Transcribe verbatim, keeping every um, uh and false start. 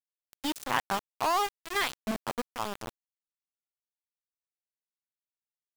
He sat up all night in our parlour.